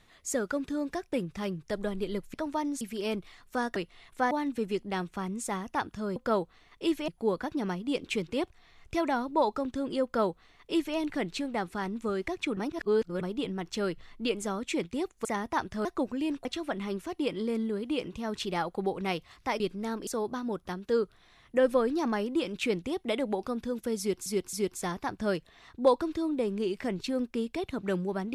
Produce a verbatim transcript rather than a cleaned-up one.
Sở Công Thương các tỉnh thành, Tập đoàn Điện lực công văn e vê en và và quan về việc đàm phán giá tạm thời yêu cầu e vê en của các nhà máy điện chuyển tiếp. Theo đó, Bộ Công Thương yêu cầu e vê en khẩn trương đàm phán với các chủ máy máy điện mặt trời, điện gió chuyển tiếp với giá tạm thời các cục liên quan cho vận hành phát điện lên lưới điện theo chỉ đạo của Bộ này tại Việt Nam số ba một tám tư. Đối với nhà máy điện chuyển tiếp đã được Bộ Công Thương phê duyệt duyệt duyệt giá tạm thời, Bộ Công Thương đề nghị khẩn trương ký kết hợp đồng mua bán điện